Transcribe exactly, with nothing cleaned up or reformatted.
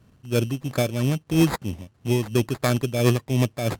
गर्दी की कार्रवाइयां तेज की हैं। वो उज़्बेकिस्तान के दारुल हुकूमत ताशकेंत